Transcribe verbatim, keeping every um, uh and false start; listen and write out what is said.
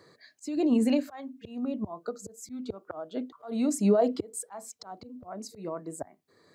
So you can easily find pre-made mockups that suit your project or use U I kits as starting points for your design.